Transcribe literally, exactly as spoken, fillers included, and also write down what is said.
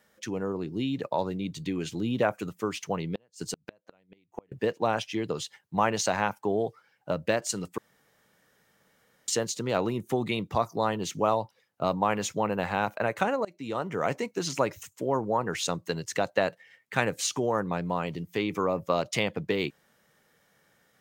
to an early lead. All they need to do is lead after the first twenty minutes. It's a bet that I made quite a bit last year. Those minus a half goal uh, bets in the first sense to me. I lean full game puck line as well, uh, minus one and a half. And I kind of like the under. I think this is like four one or something. It's got that kind of score in my mind in favor of uh, Tampa Bay.